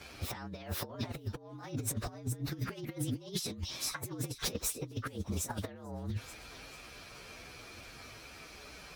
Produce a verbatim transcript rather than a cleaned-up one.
Found therefore that the whole-minded supplies them with great resignation, as it was eclipsed in the greatness of their own.